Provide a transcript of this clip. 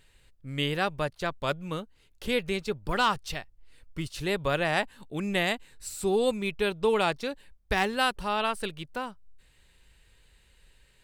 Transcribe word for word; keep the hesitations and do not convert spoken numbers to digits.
मेरा बच्चा पद्‌म खेढें च बड़ा अच्छा ऐ। पिछले ब'रै उ'न्नै सौ मीटर दौड़ा च पैह्‌ला थाह्‌र हासल कीता।